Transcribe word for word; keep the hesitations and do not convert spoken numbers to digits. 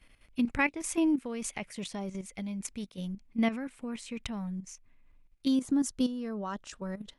In practicing voice exercises and in speaking, never force your tones. Ease must be your watchword.